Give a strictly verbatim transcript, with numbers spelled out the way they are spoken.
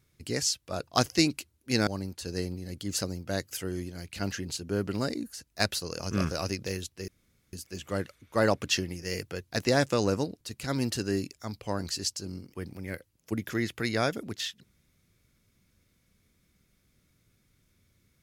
I guess. But I think, you know, wanting to then, you know, give something back through, you know, country and suburban leagues, absolutely. I, mm. I, I think there's there's, there's great great opportunity there. But at the A F L level, to come into the umpiring system when, when your footy career is pretty over, which